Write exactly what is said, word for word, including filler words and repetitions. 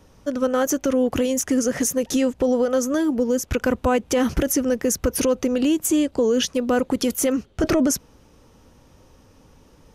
дванадцятеро українських захисників, половина з них були з Прикарпаття. Працівники спецроти міліції, колишні беркутівці. Петро Без...